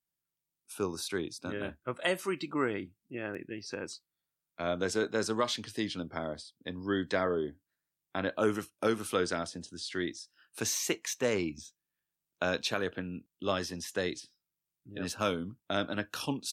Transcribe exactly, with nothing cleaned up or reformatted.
fill the streets, don't yeah. they? Of every degree, yeah, he says. Uh, there's a there's a Russian cathedral in Paris, in Rue Daru, and it over, overflows out into the streets. For six days, uh, Chaliapin lies in state yep. in his home, um, and a con-